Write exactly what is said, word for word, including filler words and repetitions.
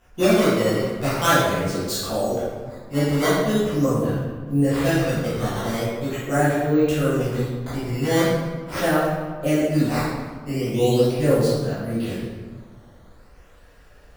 Yesterday, the highways it's called, and Doctor Pomona, necessity highway, is gradually turning to the north, south, and east in the rolling hills of that region.